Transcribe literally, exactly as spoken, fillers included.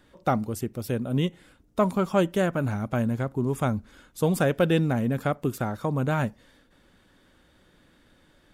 ต่ำกว่า สิบเปอร์เซ็นต์ อันนี้ต้องค่อยๆแก้ปัญหาไปนะครับคุณผู้ฟังสงสัยประเด็นไหนนะครับปรึกษาเข้ามาได้